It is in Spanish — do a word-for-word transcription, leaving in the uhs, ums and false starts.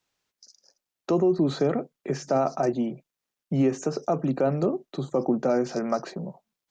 Todo tu ser está allí, y estás aplicando tus facultades al máximo.